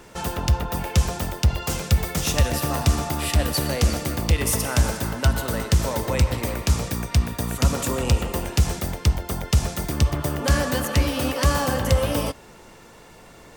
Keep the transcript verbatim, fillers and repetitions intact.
Shadows fall, shadows fade. It is time, not too late for awakening from a dream.